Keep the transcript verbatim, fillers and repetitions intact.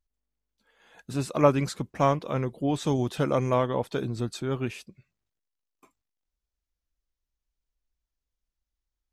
Es ist allerdings geplant, eine große Hotelanlage auf der Insel zu errichten.